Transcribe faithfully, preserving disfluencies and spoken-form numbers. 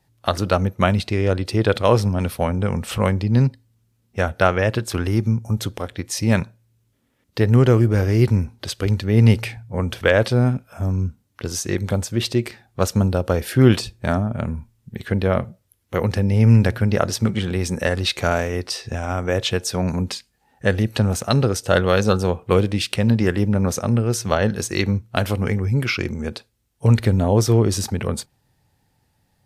Also damit meine ich die Realität da draußen, meine Freunde und Freundinnen, ja, da Werte zu leben und zu praktizieren. Denn nur darüber reden, das bringt wenig. Und Werte, ähm, das ist eben ganz wichtig, was man dabei fühlt. Ja, ähm, ihr könnt ja bei Unternehmen, da könnt ihr alles Mögliche lesen, Ehrlichkeit, ja, Wertschätzung und erlebt dann was anderes teilweise. Also Leute, die ich kenne, die erleben dann was anderes, weil es eben einfach nur irgendwo hingeschrieben wird. Und genauso ist es mit uns.